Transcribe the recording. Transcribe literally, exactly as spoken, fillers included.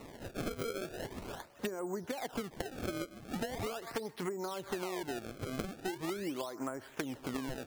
you know, we get a conception that like things to be nice and ordered, and we really like most things to be nice